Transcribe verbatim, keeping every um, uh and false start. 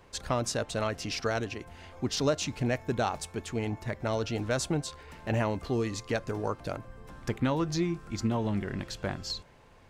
concepts and I T strategy, which lets you connect the dots between technology investments and how employees get their work done. Technology is no longer an expense.